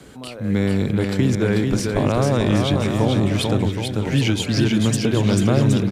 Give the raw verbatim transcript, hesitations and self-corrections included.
Mais la crise est passée par là et j'ai des vents juste avant. Puis je suis allé m'installer en Allemagne.